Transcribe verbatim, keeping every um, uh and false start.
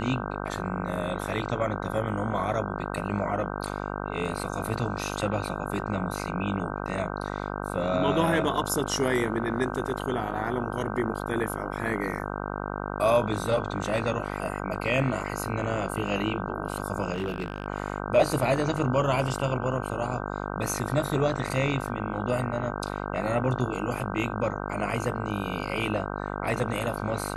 الخليج، عشان الخليج طبعا انت فاهم ان هم عرب وبيتكلموا عرب، إيه، ثقافتهم مش شبه ثقافتنا، مسلمين وبتاع. ف الموضوع هيبقى ابسط شويه من ان انت تدخل على عالم غربي مختلف او حاجه يعني. اه بالظبط، مش عايز اروح مكان احس ان انا في غريب والثقافه غريبه جدا. بس فعايز اسافر بره، عايز اشتغل بره بصراحه. بس في نفس الوقت خايف من موضوع ان انا، يعني انا برضو الواحد بيكبر، انا عايز ابني عيله، عايز ابني عيله في مصر.